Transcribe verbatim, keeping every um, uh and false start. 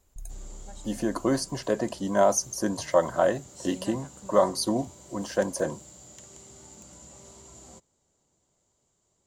Die vier größten Städte Chinas sind Shanghai, Peking, Guangzhou und Shenzhen.